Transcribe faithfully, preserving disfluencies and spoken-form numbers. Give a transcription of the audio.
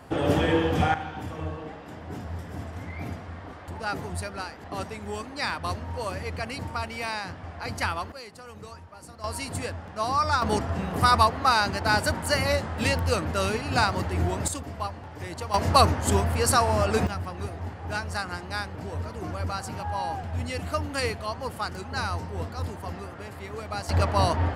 Chúng ta cùng xem lại ở tình huống nhả bóng của Ekanik Pania. Anh trả bóng về cho đồng đội và sau đó di chuyển. Đó là một pha bóng mà người ta rất dễ liên tưởng tới là một tình huống sụp bóng để cho bóng bổng xuống phía sau lưng hàng phòng ngự, hàng dàn hàng ngang của các thủ u hai ba Singapore. Tuy nhiên không hề có một phản ứng nào của các thủ phòng ngự bên phía u hai ba Singapore.